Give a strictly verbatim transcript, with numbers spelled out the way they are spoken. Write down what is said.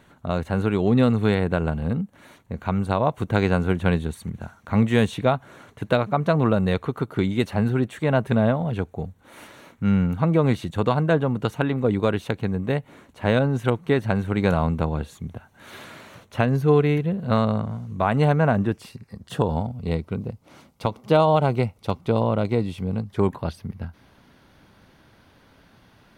어, 잔소리 오 년 후에 해달라는 감사와 부탁의 잔소리를 전해주셨습니다. 강주현 씨가 듣다가 깜짝 놀랐네요. 크크크 이게 잔소리 축에나 드나요? 하셨고 음, 황경일 씨 저도 한 달 전부터 살림과 육아를 시작했는데 자연스럽게 잔소리가 나온다고 하셨습니다. 잔소리를 어, 많이 하면 안 좋죠. 예, 그런데 적절하게 적절하게 해주시면 좋을 것 같습니다.